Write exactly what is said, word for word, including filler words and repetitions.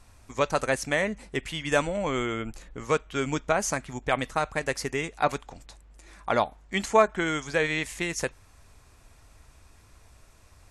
votre adresse mail et puis évidemment euh, votre mot de passe hein, qui vous permettra après d'accéder à votre compte. Alors, une fois que vous avez fait cette